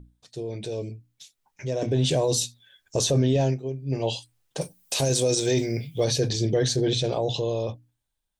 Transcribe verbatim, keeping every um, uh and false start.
So, und ähm, ja, dann bin ich aus, aus familiären Gründen und auch teilweise wegen, weiß ja, diesen Brexit bin ich dann auch äh,